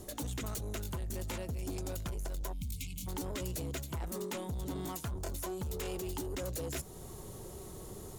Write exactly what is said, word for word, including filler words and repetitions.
Push my own trigger, trigger, you replaceable. On the way in, have him blown on my phone. See, baby, you the best.